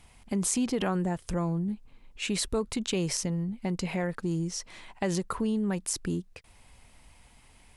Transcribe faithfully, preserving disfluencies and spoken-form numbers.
And seated on that throne, she spoke to Jason and to Heracles as a queen might speak.